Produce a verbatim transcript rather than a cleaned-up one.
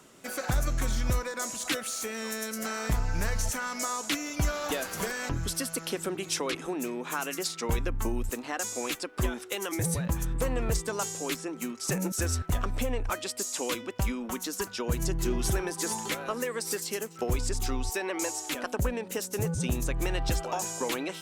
Forever, cause you know that I'm prescription, man. Next time I'll be in your yeah. van. Was just a kid from Detroit who knew how to destroy the booth and had a point to prove. Yeah. Venomous, venomous still I poison youth sentences. Yeah. I'm penning are just a toy with you, which is a joy to do. Slim is just a lyricist, hear the voice, it's true sentiments. Yeah. Got the women pissed and it seems like men are just off growing a